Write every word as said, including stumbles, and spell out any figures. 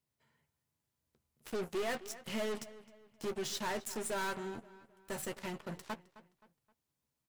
für wert hält, dir Bescheid zu sagen, dass er keinen Kontakt